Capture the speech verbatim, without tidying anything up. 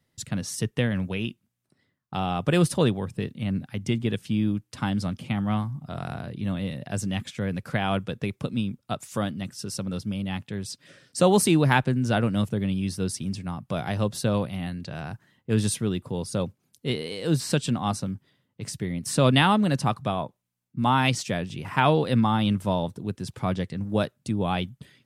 just kind of sit there and wait. Uh, but it was totally worth it, and I did get a few times on camera, uh, you know, as an extra in the crowd, but they put me up front next to some of those main actors. So we'll see what happens. I don't know if they're going to use those scenes or not, but I hope so, and uh, it was just really cool. So it, it was such an awesome experience. So now I'm going to talk about my strategy. How am I involved with this project, and what do I